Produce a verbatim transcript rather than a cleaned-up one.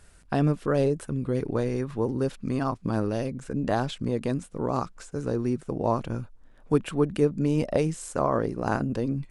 I am afraid some great wave will lift me off my legs and dash me against the rocks as I leave the water, which would give me a sorry landing.